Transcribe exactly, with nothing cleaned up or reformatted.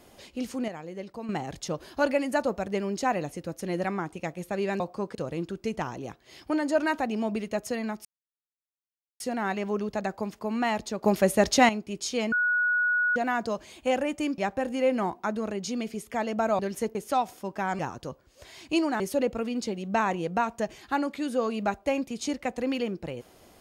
Il funerale del commercio, organizzato per denunciare la situazione drammatica che sta vivendo il settore in tutta Italia. Una giornata di mobilitazione nazionale voluta da Confcommercio, Confesercenti, C N e Rete Impia per dire no ad un regime fiscale barocco che soffoca il In una le sole province di Bari e Bat hanno chiuso i battenti circa tremila imprese.